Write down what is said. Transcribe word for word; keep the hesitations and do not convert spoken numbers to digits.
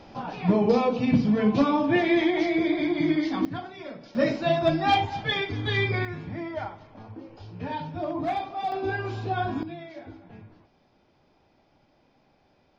The world keeps revolving. I'm coming here. They say the next big thing is here, that the revolution's near.